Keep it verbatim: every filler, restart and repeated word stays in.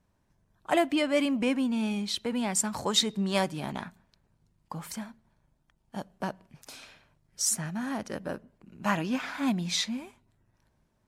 حالا بیا بریم ببینش، ببین اصلا خوشت میاد یا نه. گفتم ب... صمد ب... برای همیشه؟